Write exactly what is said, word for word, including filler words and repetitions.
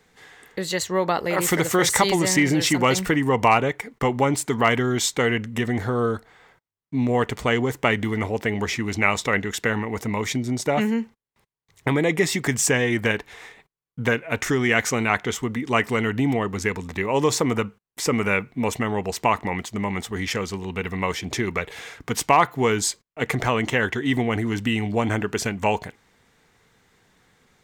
It was just robot lady. Uh, for, for the, the first, first couple of seasons, she was pretty robotic. But once the writers started giving her more to play with by doing the whole thing where she was now starting to experiment with emotions and stuff. Mm-hmm. I mean, I guess you could say that that a truly excellent actress would be like Leonard Nimoy was able to do. Although some of the some of the most memorable Spock moments are the moments where he shows a little bit of emotion too. But but Spock was a compelling character even when he was being one hundred percent Vulcan.